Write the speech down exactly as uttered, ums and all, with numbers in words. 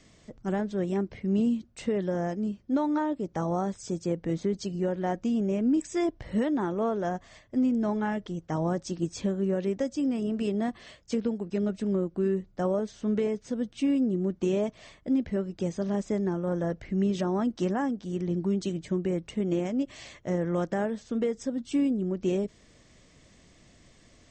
Ranzo yang pumi chöla ni nongar ki tawa seje besu jig yorla di ne mixe phena lo la ni nongar ki tawa jig cheg yori da jing ne yimbi na jigdong gu gyangap jung gu tawa sumbe chab ju ni mu de ni phyo ki gesala se na lo la pumi rawang gelang gi lingun jig chombe thune ni lodar sumbe chab ju ni mu de